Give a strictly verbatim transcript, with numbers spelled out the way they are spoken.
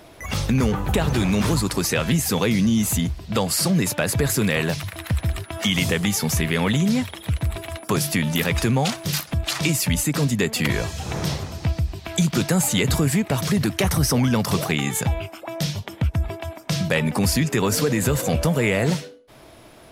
Non, car de nombreux autres services sont réunis ici, dans son espace personnel. Il établit son C V en ligne, postule directement et suit ses candidatures. Il peut ainsi être vu par plus de quatre cent mille entreprises. Ben consulte et reçoit des offres en temps réel